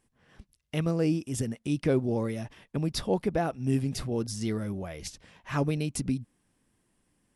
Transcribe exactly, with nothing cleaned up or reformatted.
Emily is an eco-warrior, and we talk about moving towards zero waste, how we need to be